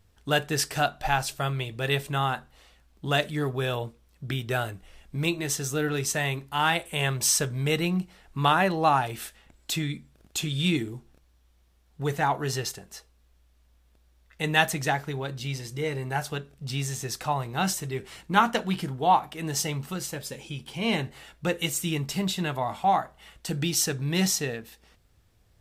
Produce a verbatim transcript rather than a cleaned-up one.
Let this cup pass from me, but if not, let your will be done. Meekness is literally saying, I am submitting my life to, to you without resistance. And that's exactly what Jesus did, and that's what Jesus is calling us to do. Not that we could walk in the same footsteps that he can, but it's the intention of our heart to be submissive